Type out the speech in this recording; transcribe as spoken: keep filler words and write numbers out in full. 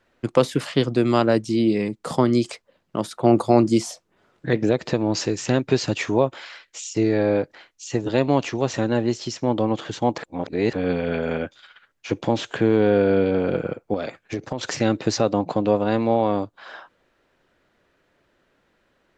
ne pas souffrir de maladies euh, chroniques lorsqu'on grandisse. Exactement, c'est, c'est un peu ça, tu vois. C'est euh, c'est vraiment, tu vois, c'est un investissement dans notre santé. Et, euh, je pense que, euh, ouais, je pense que c'est un peu ça. Donc, on doit vraiment, euh,